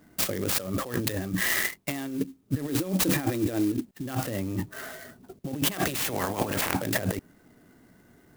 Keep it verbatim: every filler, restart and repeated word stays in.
so it was so important to him. And the results of having done nothing, well, we can't be sure what would have happened had they